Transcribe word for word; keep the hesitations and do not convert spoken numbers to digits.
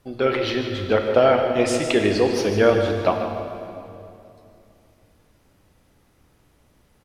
d'origine du Docteur ainsi que les autres seigneurs du temps.